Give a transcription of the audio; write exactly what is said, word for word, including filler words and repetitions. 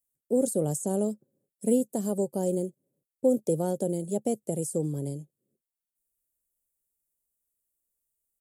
Ursula Salo, Riitta Havukainen, Puntti Valtonen ja Petteri Summanen.